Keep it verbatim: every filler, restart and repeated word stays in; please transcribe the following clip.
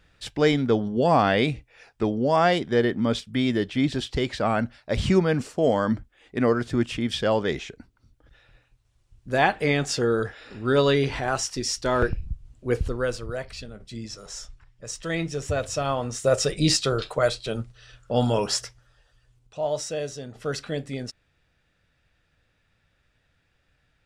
explain the why, the why that it must be that Jesus takes on a human form in order to achieve salvation? That answer really has to start with the resurrection of Jesus. As strange as that sounds, that's an Easter question almost. Paul says in First Corinthians